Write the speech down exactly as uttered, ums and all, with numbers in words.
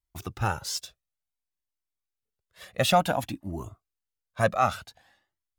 of the past. Er schaute auf die Uhr. Halb acht.